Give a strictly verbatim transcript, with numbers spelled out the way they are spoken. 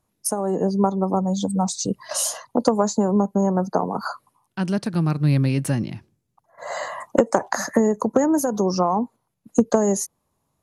całej zmarnowanej żywności, no to właśnie marnujemy w domach. A dlaczego marnujemy jedzenie? Tak, kupujemy za dużo i to jest